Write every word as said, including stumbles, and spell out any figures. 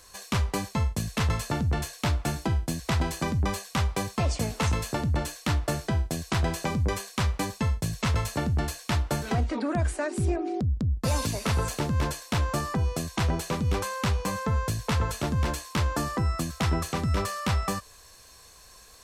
Ты дурак совсем?